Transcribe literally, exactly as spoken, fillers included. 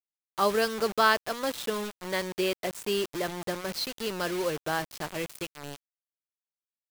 ꯑꯧꯔꯪꯒꯕꯥꯗ ꯑꯃꯁꯨꯡ ꯅꯟꯗꯦꯗ ꯑꯁꯤ ꯂꯝꯗꯝ ꯑꯁꯤꯒꯤ ꯃꯔꯨꯑꯣꯏꯕ ꯁꯍꯔꯁꯤꯡꯅꯤ꯫